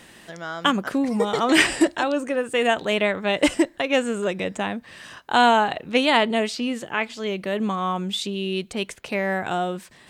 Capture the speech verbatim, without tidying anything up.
Mom. I'm a cool mom. I was going to say that later, but I guess this is a good time. Uh, but yeah, no, she's actually a good mom. She takes care of